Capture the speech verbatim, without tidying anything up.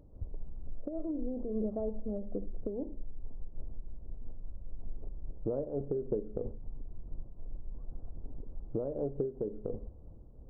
Hören Sie dem Geräusch richtig zu. Sei ein Filzwechsel. Sei ein Filzwechsel.